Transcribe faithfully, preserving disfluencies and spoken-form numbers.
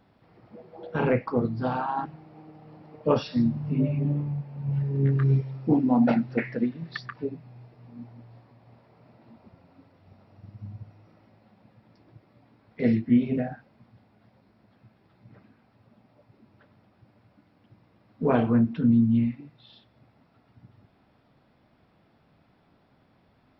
a recordar o sentir un momento triste, Elvira, o algo en tu niñez.